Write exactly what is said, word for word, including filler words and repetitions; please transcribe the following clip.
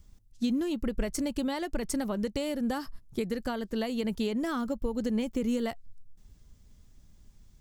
இன்னும் இப்படி பிரச்சனைக்கு மேல பிரச்சனை வந்துட்டே இருந்தா எதிர்காலத்துல எனக்கு என்ன ஆக போகுதுன்னே தெரியல.